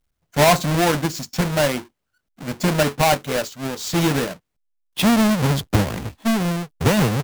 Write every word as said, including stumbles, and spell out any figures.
For Austin Ward, this is Tim May, the Tim May Podcast. We'll see you then. Judy was born. Then